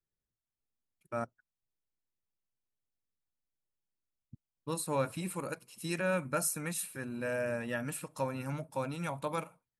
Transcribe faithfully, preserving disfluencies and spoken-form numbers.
بص، هو في فروقات كتيرة بس مش في ال يعني مش في القوانين. هم القوانين يعتبر